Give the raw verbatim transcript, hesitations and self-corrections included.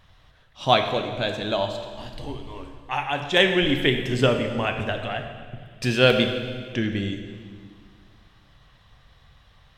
high quality players they lost. I don't know. I, I generally think De Zerbi might be that guy. De Zerbi do be